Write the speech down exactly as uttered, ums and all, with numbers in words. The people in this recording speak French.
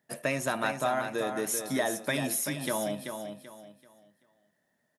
certains amateurs de, de ski alpin ici qui ont, qui ont